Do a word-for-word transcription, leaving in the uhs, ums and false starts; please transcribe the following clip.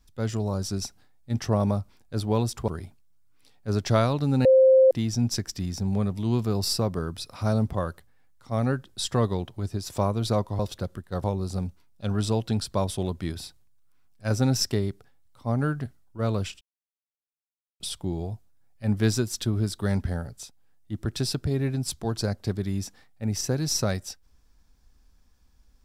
specializes in trauma as well as twelve. As a child in the nineteen fifties and sixties in one of Louisville's suburbs, Highland Park, Connor struggled with his father's alcoholism and resulting spousal abuse. As an escape, Connor relished school and visits to his grandparents. He participated in sports activities, and he set his sights